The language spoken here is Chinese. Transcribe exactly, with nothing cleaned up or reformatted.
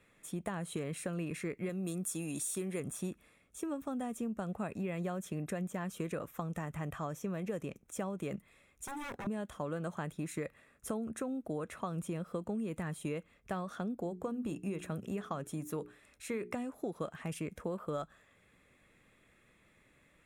其大选胜利是人民给予新任期。新闻放大镜板块依然邀请专家学者放大探讨新闻热点焦点。今天我们要讨论的话题是从中国创建核工业大学到韩国关闭岳城一号机组，是该护核还是脱核？